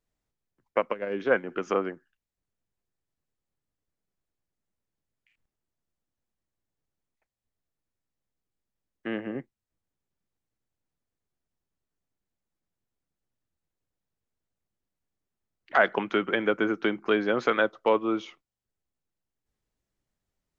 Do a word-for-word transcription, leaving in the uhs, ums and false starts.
Papagaio é gênio, pensou assim. Uhum. Ah, como tu ainda tens a tua inteligência, né? Tu podes.